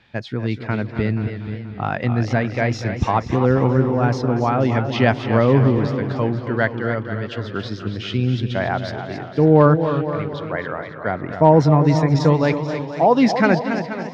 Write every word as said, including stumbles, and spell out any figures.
that's really kind of been uh, in the zeitgeist and popular over the last little while. You have Jeff Rowe, who was the co-director of The Mitchells versus the Machines, which I absolutely adore. And he was a writer on Gravity Falls and all these things. So, like, all these kind of